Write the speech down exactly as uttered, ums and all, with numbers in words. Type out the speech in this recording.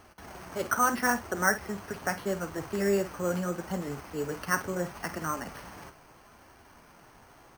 It contrasts the Marxist perspective of the theory of colonial dependency with capitalist economics.